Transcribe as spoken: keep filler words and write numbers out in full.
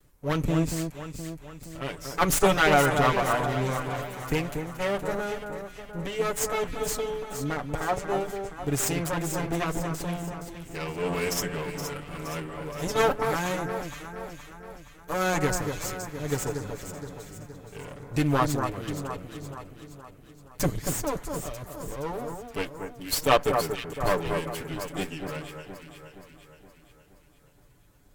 One Piece. Right. I'm still not out of drama. I think they're gonna be at Skype soon. I'm not positive, but it seems like it's gonna be happening soon. Yo, what ways to go? You know, I. Uh, I guess I guess I guess I guess. Yeah. Didn't watch it. But, but you stopped at the part where they introduced Iggy, right?